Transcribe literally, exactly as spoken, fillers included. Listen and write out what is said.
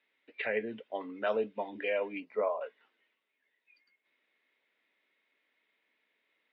Located on Malibongwe Drive.